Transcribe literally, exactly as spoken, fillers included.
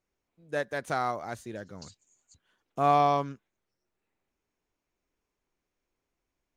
that that's how I see that going. Um,